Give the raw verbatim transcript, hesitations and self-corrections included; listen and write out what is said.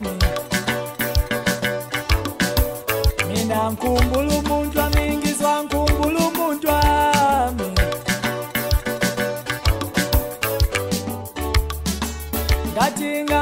Mina nkhumbula umuntu amingizwa nkhumbula umuntu wami ngathi